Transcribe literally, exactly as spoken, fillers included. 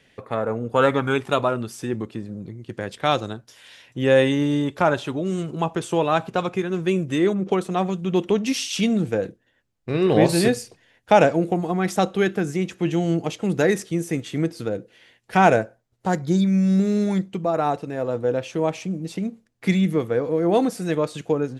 Cara, um colega meu, ele trabalha no Sebo aqui, aqui perto de casa, né? E aí, cara, chegou um- uma pessoa lá que tava querendo vender um colecionável do Doutor Destino, velho. Acredita Nossa. nisso? Cara, um- uma estatuetazinha, tipo, de um, acho que uns dez, quinze centímetros, velho. Cara, paguei muito barato nela, velho. Achei, eu achei, achei incrível, velho. Eu, eu amo esses negócios de, cole,